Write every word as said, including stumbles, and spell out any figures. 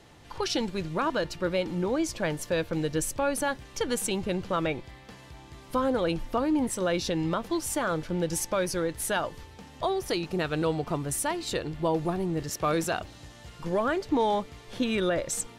cushioned with rubber to prevent noise transfer from the disposer to the sink and plumbing. Finally, foam insulation muffles sound from the disposer itself. Also, you can have a normal conversation while running the disposer. Grind more, hear less.